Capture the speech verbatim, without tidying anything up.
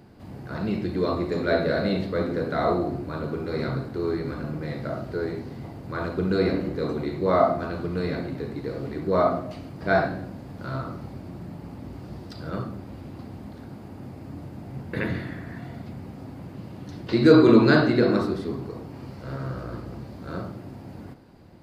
Ha, ni tujuan kita belajar ni supaya kita tahu mana benda yang betul, mana benda yang tak betul, mana benda yang kita boleh buat, mana benda yang kita tidak boleh buat, kan? Ha. Ha. Tiga golongan tidak masuk syurga.